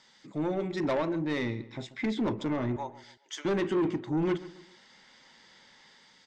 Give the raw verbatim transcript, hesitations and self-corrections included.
건강검진 나왔는데 다시 필 수는 없잖아. 이거 주변에 좀 이렇게 도움을